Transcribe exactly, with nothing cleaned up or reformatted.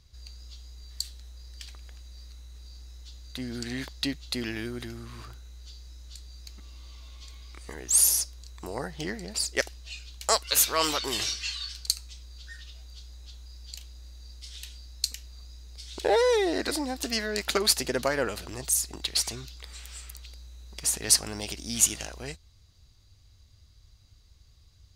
Do do do do do. There is more here, yes? Yep. Oh, that's the wrong button. Hey, it doesn't have to be very close to get a bite out of him. That's interesting. Guess they just want to make it easy that way.